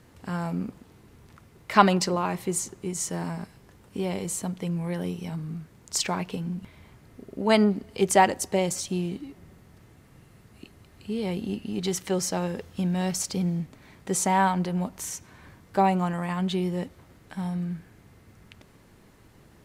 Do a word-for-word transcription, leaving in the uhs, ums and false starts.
um, coming to life is, is uh, yeah, is something really um, striking. When it's at its best, you, yeah, you, you just feel so immersed in the sound and what's going on around you that um,